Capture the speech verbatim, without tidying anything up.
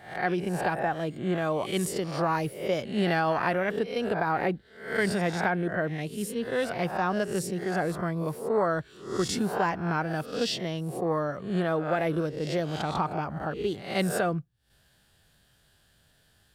everything's got that, like, you know, instant dry fit, you know. I don't have to think about I For instance, I just got a new pair of Nike sneakers. I found that the sneakers I was wearing before were too flat and not enough cushioning for, you know, what I do at the gym, which I'll talk about in part B. And so